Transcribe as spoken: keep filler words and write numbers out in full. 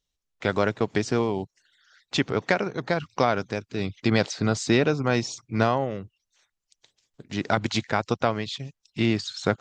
Que agora que eu penso, eu, tipo, eu quero, eu quero, claro, até ter, ter metas financeiras, mas não de abdicar totalmente isso,